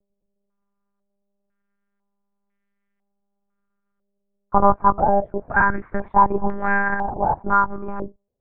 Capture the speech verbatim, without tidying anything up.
خلاص هبقى أشوف أعمل سيرش عليهم وأسمعهم يعني.